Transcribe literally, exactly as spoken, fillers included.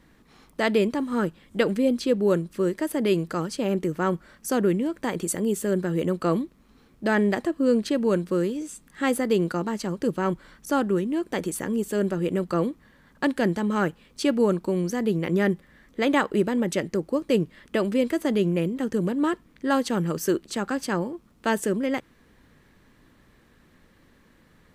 đã đến thăm hỏi, động viên chia buồn với các gia đình có trẻ em tử vong do đuối nước tại thị xã Nghi Sơn và huyện Nông Cống. Đoàn đã thắp hương chia buồn với hai gia đình có ba cháu tử vong do đuối nước tại thị xã Nghi Sơn và huyện Nông Cống. Ân cần thăm hỏi, chia buồn cùng gia đình nạn nhân. Lãnh đạo Ủy ban Mặt trận Tổ quốc tỉnh động viên các gia đình nén đau thương mất mát, lo tròn hậu sự cho các cháu và sớm lấy lại